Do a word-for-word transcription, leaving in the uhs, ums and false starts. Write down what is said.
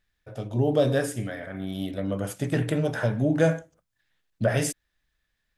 تجربة دسمة، يعني لما بفتكر كلمة حجوجة بحس